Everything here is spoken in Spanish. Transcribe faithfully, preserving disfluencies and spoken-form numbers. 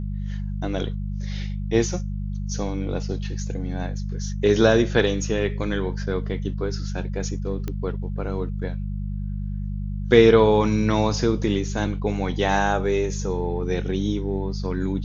Ándale. Eso son las ocho extremidades, pues. Es la diferencia de- con el boxeo, que aquí puedes usar casi todo tu cuerpo para golpear. Pero no se utilizan como llaves o derribos o luchas.